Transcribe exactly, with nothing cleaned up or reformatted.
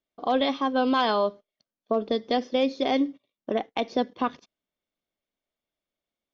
Only half a mile from the destination were the engine packed.